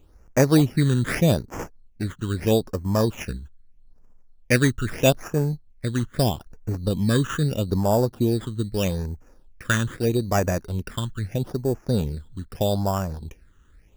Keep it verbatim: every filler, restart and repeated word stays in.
Every human sense is the result of motion. Every perception, every thought is but motion of the molecules of the brain translated by that incomprehensible thing we call mind.